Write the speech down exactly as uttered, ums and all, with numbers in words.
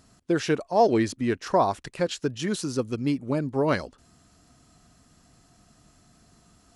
There should always be a trough to catch the juices of the meat when broiled.